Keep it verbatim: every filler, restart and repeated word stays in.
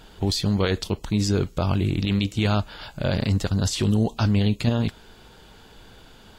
Aussi, on va être prise par les, les médias euh, internationaux américains.